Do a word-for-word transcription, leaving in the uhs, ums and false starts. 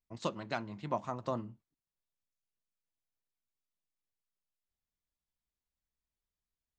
ของสดเหมือนกันอย่างที่บอกข้างต้น